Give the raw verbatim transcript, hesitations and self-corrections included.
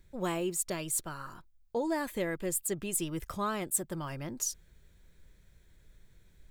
Waves Day Spa. All our therapists are busy with clients at the moment.